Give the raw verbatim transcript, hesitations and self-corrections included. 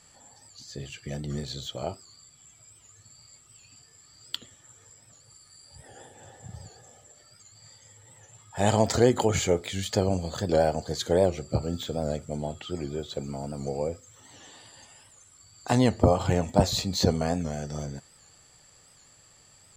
C'est je viens dîner ce soir. À la rentrée, gros choc. Juste avant de rentrer de la rentrée scolaire, je pars une semaine avec maman, tous les deux seulement en amoureux, à Nieuport, et on passe une semaine dans